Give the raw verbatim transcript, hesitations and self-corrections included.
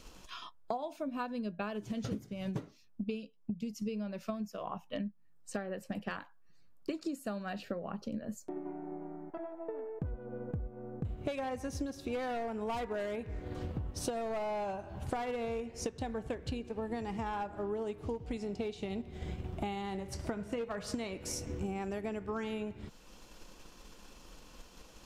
all from having a bad attention span be, due to being on their phone so often. Sorry, that's my cat. Thank you so much for watching this. Hey guys, this is Miss Fierro in the library. So uh, Friday, September thirteenth, we're going to have a really cool presentation, and it's from Save Our Snakes, and they're going to bring